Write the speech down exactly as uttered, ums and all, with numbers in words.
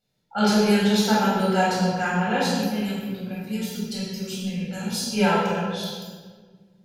Els avions estaven dotats amb càmeres i feien fotografies d'objectius militars i altres.